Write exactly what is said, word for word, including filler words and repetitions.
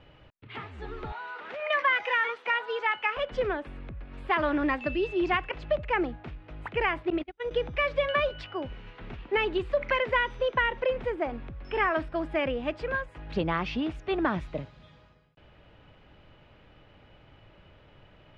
Nová královská zvířátka Hatchimals. V salonu nazdobí zvířátka třpitkami. S krásnými doplňky v každém vajíčku. Najdi super vzácný pár princezen. Královskou sérii Hatchimals přináší Spin Master.